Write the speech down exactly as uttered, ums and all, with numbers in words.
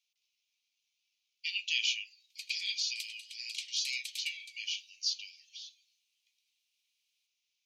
In addition, Picasso has received two Michelin stars.